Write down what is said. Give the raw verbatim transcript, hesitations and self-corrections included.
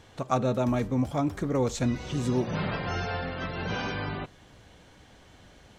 ተቀዳዳማይ ብምዃን ክብረ ወሰን ሒዙ